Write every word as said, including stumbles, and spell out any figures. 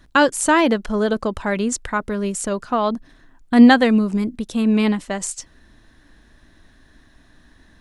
Outside of political parties properly so called, another movement became manifest.